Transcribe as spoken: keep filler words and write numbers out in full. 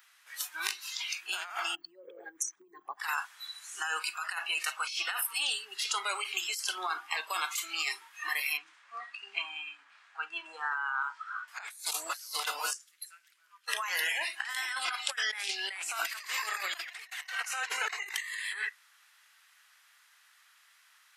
Hii ni deodorant mimi napaka na ukipaka pia itakuwa shida. Hii ni kitu ambayo Whitney Houston one alikuwa anatumia marehemu. Okay. Eh, kwa ajili ya uso wale ah unakuwa line line kama